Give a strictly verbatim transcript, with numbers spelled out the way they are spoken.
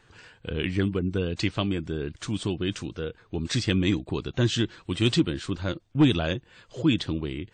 呃人文的这方面的著作为主的，我们之前没有过的。但是我觉得这本书它未来会成为